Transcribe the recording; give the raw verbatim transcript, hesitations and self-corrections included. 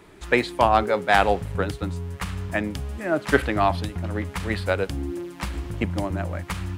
space fog of battle, for instance, and you know, it's drifting off, so you kind of re reset it and keep going that way.